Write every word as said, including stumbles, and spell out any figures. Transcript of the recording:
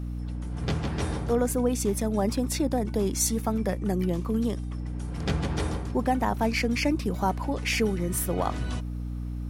俄罗斯威胁将完全切断对西方的能源供应。乌干达发生山体滑坡，十五人死亡。